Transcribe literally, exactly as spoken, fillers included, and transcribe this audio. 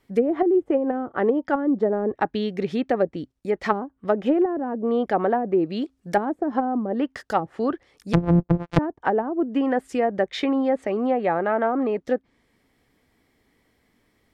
देहलीसेना अनेकान् जनान् अपि गृहीतवती, यथा वघेलाराज्ञी कमलादेवी, दासः मलिक् काफूर्, यः अलावुद्दीनस्य दक्षिणीयसैन्ययानानां नेतृत्वं